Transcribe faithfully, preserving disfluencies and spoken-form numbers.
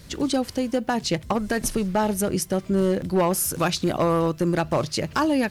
udział w tej debacie, oddać swój bardzo istotny głos właśnie o tym raporcie. Ale jak